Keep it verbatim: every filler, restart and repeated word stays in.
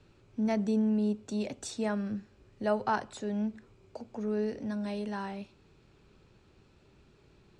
Na dinmi ti a thiam lo ahcun kukrul na ngei lai.